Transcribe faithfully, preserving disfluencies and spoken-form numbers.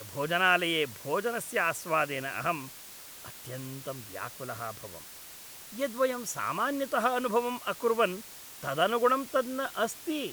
भोजनालये भोजनस्य आस्वादेन अहम् अत्यन्तं व्याकुलः अभवम्। यद् वयं सामान्यतः अनुभवम् अकुर्वन् तदनुगुणं तद् न अस्ति।